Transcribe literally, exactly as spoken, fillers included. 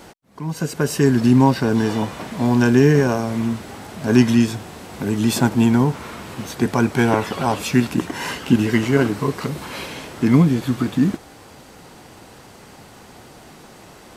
Comment ça se passait le dimanche à la maison? On allait à, à l'église, à l'église Saint-Nino. C'était pas le père Archul qui, qui dirigeait à l'époque. Et nous, on était tout petits.